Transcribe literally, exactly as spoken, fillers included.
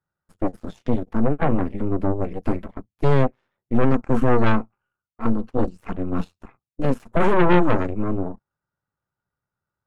そうし、食べ物のいろんな道具を入れたりとかって、いろんな工夫が、あの、当時されました。で、そこら辺の部分が今の